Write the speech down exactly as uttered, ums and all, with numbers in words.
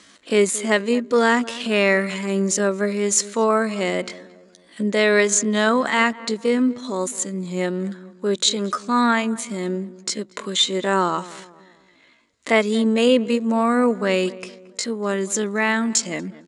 His heavy black hair hangs over his forehead, and there is no active impulse in him which inclines him to push it off, that he may be more awake to what is around him.